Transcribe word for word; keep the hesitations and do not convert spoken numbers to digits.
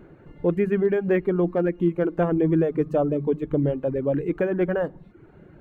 ਉੱਥੇ इस वीडियो देख के लोगों का की कहना, तुहानू भी लैके चलते हैं कुछ कमेंटा के वाल। एक ने लिखना है